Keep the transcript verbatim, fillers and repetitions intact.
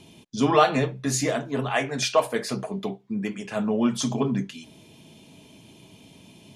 So lange, bis sie an ihren eigenen Stoffwechselprodukten, dem Ethanol, zugrunde gehen.